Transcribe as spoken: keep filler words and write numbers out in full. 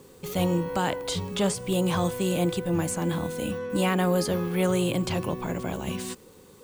thing but just being healthy and keeping my son healthy. Yana was a really integral part of our life.